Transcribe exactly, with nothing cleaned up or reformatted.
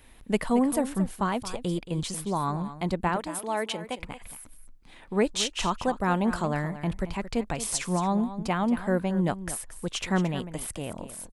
The cones are from five to eight inches long and about as large in thickness. Rich chocolate brown in color and protected by strong, down-curving nooks which terminate the scales.